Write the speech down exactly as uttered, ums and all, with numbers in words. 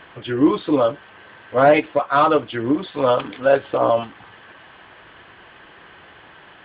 Jerusalem, right? For out of Jerusalem, let's um